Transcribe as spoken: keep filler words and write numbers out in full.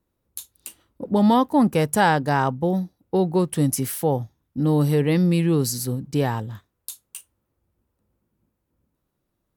Okpomọkụ nke taa ga-abụ ogo twenty-four na ohere mmiri ozuzo dị ala.